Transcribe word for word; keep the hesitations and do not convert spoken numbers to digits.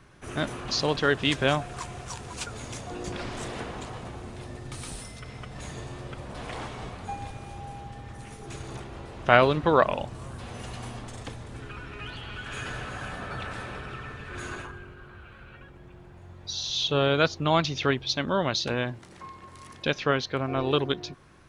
Eh, solitary for you, pal. File and parole. So that's ninety-three percent. We're almost there. Death row's got another little bit to